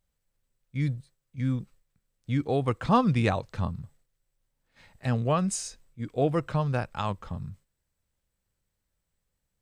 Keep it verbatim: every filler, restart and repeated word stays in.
You, you, you overcome the outcome. And once you overcome that outcome,